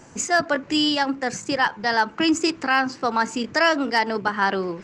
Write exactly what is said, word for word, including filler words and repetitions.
seperti yang tersirat dalam prinsip transformasi Terengganu Baharu.